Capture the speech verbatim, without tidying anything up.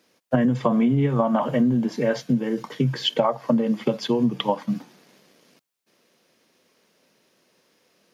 Seine Familie war nach Ende des Ersten Weltkriegs stark von der Inflation betroffen.